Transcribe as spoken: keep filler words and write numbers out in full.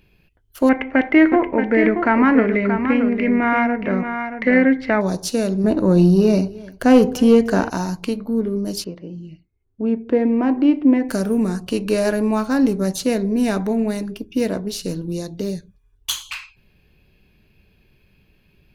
Pur pa tiku obedo ka ma lulim piny gimaro dok tero cawa acel me o iye ka itye ka a ki gulu me cito iye. Wi pem madit me Karuma ki gero i mwaka alip acel mia abongwen ki pyera abicel wiye adek.